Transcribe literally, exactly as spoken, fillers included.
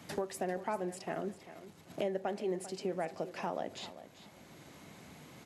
Work Center Provincetown, and the Bunting Institute of Radcliffe College.